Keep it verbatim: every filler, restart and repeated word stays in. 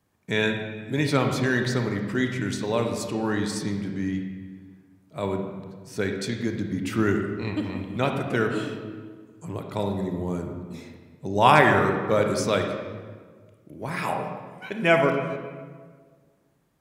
And many times hearing so many preachers, a lot of the stories seem to be, I would say, too good to be true. Mm-hmm. Not that they're, I'm not calling anyone a liar, but it's like, wow. Never.